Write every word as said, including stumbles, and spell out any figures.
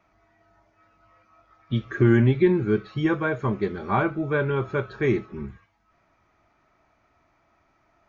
Die Königin wird hierbei vom Generalgouverneur vertreten.